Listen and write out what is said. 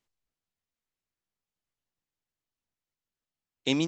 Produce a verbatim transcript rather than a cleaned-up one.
Emin